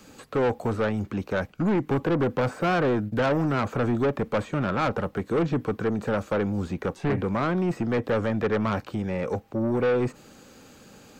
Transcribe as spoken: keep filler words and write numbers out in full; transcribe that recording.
Questo cosa implica? Lui potrebbe passare da una, fra virgolette, passione all'altra, perché oggi potrebbe iniziare a fare musica, sì. Poi domani si mette a vendere macchine, oppure